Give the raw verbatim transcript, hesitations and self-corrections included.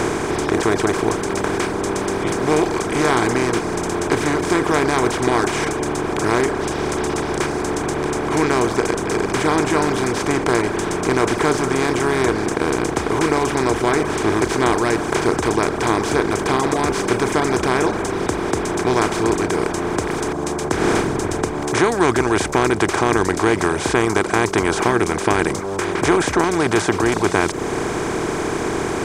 in twenty twenty-four? Well, yeah, I mean, if you think right now it's March, right? Who knows? John Jones and Stipe, you know, because of the injury and uh, who knows when they'll fight, mm-hmm. it's not right to, to let Tom sit. And if Tom wants to defend the title, we'll absolutely do it. Joe Rogan responded to Conor McGregor saying that acting is harder than fighting. Joe strongly disagreed with that.